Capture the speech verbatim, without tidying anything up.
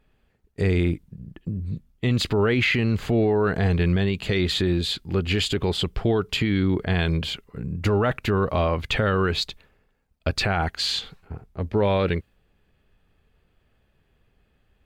a inspiration for, and in many cases, logistical support to and director of terrorist attacks uh, abroad.